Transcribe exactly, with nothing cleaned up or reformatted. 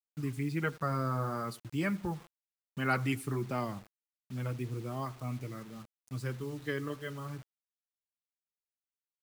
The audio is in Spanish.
difíciles para su tiempo, me las disfrutaba. Me las disfrutaba bastante, la verdad. No sé tú, ¿qué es lo que más